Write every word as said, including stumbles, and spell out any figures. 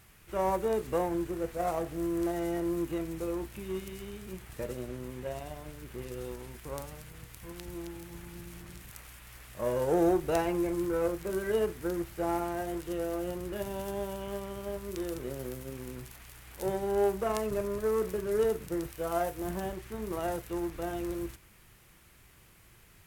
Saw the bones of a thousand men, Kimboki, cutting down till old Bangin rode to the riverside, dilling down, dilling. Old Bangin rode to the riverside, and a handsome lass, old Bangin